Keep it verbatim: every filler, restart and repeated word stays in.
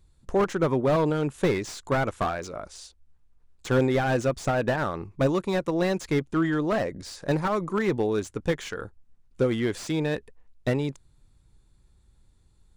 Portrait of a well-known face gratifies us. Turn the eyes upside down by looking at the landscape through your legs, and how agreeable is the picture, though you have seen it any